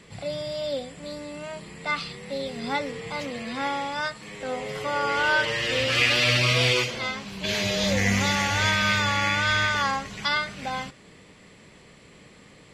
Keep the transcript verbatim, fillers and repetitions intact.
من تحتها الأنهار خالدين فيها